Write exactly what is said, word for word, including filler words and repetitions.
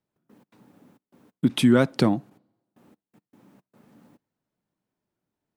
Tu attends.